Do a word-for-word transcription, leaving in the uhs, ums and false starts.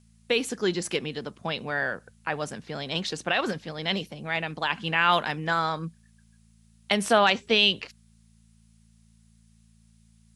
basically just get me to the point where I wasn't feeling anxious, but I wasn't feeling anything, right? I'm blacking out, I'm numb. And so I think